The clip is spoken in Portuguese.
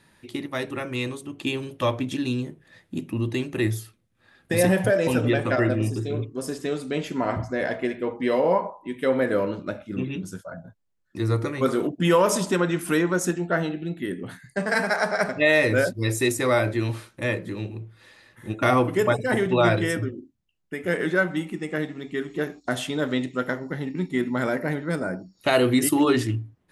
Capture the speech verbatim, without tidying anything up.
que ele vai durar menos do que um top de linha e tudo tem preço. Tem a Você referência do respondia a sua mercado, né? Vocês pergunta, têm, assim. vocês têm os benchmarks, né? Aquele que é o pior e o que é o melhor no- naquilo que Uhum, você faz, né? Por exatamente. exemplo, o pior sistema de freio vai ser de um carrinho de brinquedo. É, Né? vai ser, sei lá, de um, é, de um, um carro Porque tem mais carrinho de popular, assim. brinquedo. Tem, ca- eu já vi que tem carrinho de brinquedo que a a China vende pra cá com carrinho de brinquedo, mas lá é carrinho de verdade. Cara, eu vi isso E hoje.